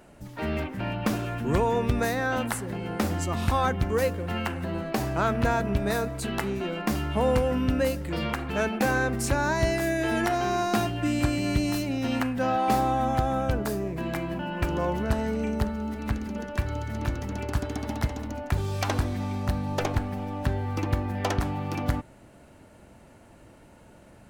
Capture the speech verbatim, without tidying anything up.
Romance is a heartbreaker. I'm not meant to be a homemaker, and I'm tired of being darling Lorraine.